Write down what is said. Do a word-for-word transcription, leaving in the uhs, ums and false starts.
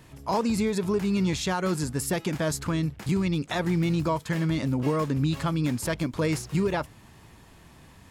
All these years of living in your shadows as the second best twin, you winning every mini golf tournament in the world and me coming in second place, you would have